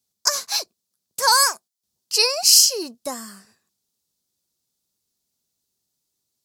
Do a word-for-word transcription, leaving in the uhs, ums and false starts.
疼！真是的。